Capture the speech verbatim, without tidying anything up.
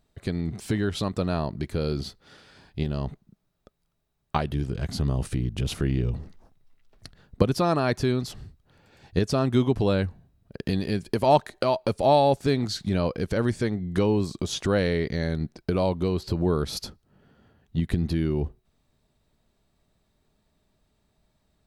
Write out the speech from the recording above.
I can figure something out because, you know, I do the X M L feed just for you. But it's on iTunes. It's on Google Play. And if, if all if all things, you know, if everything goes astray and it all goes to worst, you can do